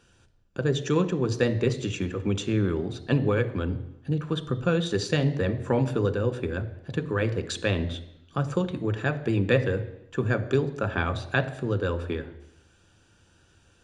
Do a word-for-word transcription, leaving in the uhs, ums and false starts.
But as Georgia was then destitute of materials and workmen, and it was proposed to send them from Philadelphia at a great expense, I thought it would have been better to have built the house at Philadelphia.